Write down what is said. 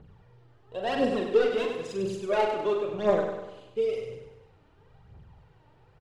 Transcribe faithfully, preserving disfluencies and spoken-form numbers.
Now that is a big emphasis throughout the book of Mark. It,